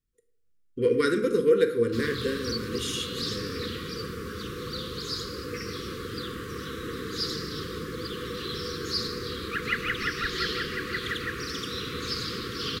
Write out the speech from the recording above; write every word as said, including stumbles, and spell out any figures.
وبعدين برضه بقول لك هو اللاعب ده معلش